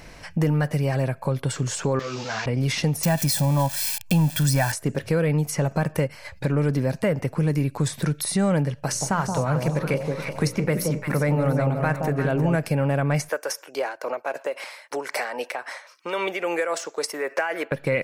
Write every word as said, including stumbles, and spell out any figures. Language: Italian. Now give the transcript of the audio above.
del materiale raccolto sul suolo lunare. Gli scienziati sono entusiasti perché ora inizia la parte per loro divertente, quella di ricostruzione del passato, anche perché questi pezzi provengono da una parte della Luna che non era mai stata studiata, una parte vulcanica. Non mi dilungherò su questi dettagli perché